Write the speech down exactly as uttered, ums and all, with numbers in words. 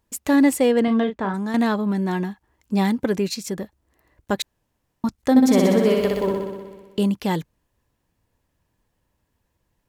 അടിസ്ഥാന സേവനങ്ങൾ താങ്ങാനാവുമെന്നാണ് ഞാൻ പ്രതീക്ഷിച്ചത്, പക്ഷേ മൊത്തം ചെലവ് കേട്ടപ്പോൾ എനിക്ക് അൽഭുതം തോന്നി.